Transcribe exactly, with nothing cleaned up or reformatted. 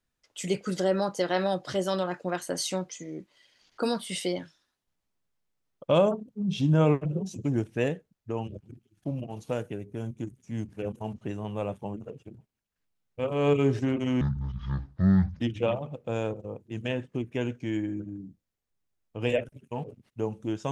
Tu l'écoutes vraiment, tu es vraiment présent dans la conversation, tu comment tu fais? Ah, généralement, ce que je fais, donc, pour montrer à quelqu'un que tu es vraiment présent dans la conversation, euh, je peux déjà euh, émettre quelques réactions, donc, euh, sans